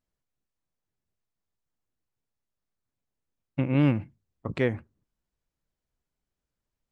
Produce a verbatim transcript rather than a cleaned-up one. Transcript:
Mm-mm. Oke.